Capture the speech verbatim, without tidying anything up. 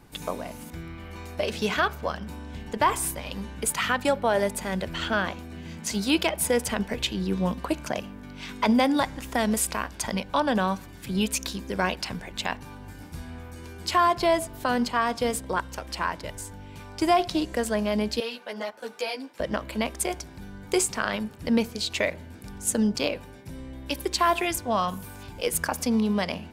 with. But if you have one, the best thing is to have your boiler turned up high, so you get to the temperature you want quickly, and then let the thermostat turn it on and off for you to keep the right temperature. Chargers, phone chargers, laptop chargers. Do they keep guzzling energy when they're plugged in but not connected? This time, the myth is true. Some do. If the charger is warm, it's costing you money,